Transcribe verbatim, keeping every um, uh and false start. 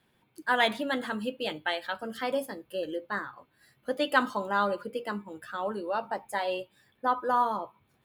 อะไรที่มันทำให้เปลี่ยนไปคะคนไข้ได้สังเกตหรือเปล่าพฤติกรรมของเราหรือพฤติกรรมของเขาหรือว่าปัจจัยรอบๆ